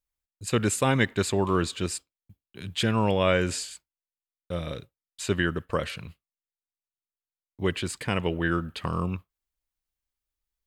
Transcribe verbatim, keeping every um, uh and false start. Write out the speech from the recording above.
So dysthymic disorder is just generalized uh, severe depression, which is kind of a weird term.